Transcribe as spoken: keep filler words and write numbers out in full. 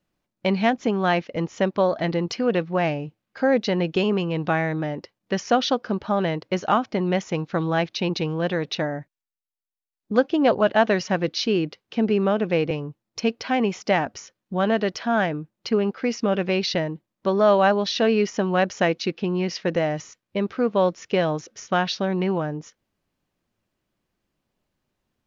Enhancing life in simple and intuitive way, courage in a gaming environment. The social component is often missing from life-changing literature. Looking at what others have achieved can be motivating. Take tiny steps, one at a time, to increase motivation. Below I will show you some websites you can use for this. Improve old skills slash learn new ones.